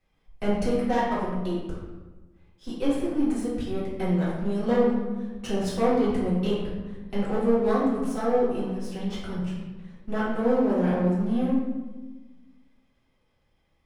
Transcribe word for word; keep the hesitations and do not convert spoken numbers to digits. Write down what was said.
and take that of an ape. He instantly disappeared and left me alone, transformed into an ape, and overwhelmed with sorrow in the strange country, not knowing whether I was near